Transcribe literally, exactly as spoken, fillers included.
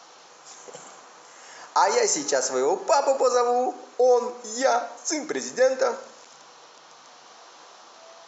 А я сейчас своего папу позову. Он, я, сын президента.